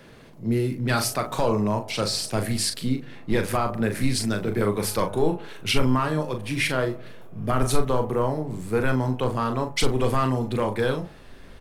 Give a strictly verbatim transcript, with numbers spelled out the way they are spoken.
miasta Kolno przez Stawiski, Jedwabne, Wiznę do Białegostoku, że mają od dzisiaj bardzo dobrą, wyremontowaną, przebudowaną drogę